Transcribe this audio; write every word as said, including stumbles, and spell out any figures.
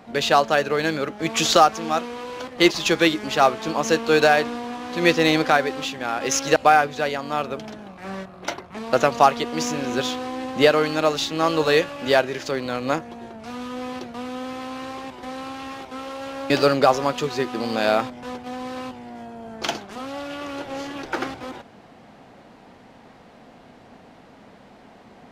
beş altı aydır oynamıyorum. üç yüz saatim var. Hepsi çöpe gitmiş abi. Tüm Assetto'yu dahil tüm yeteneğimi kaybetmişim ya. Eskiden bayağı güzel yanlardım. Zaten fark etmişsinizdir. Diğer oyunlara alıştığımdan dolayı, diğer drift oyunlarına. Diyorum, gazlamak çok zevkli bununla ya.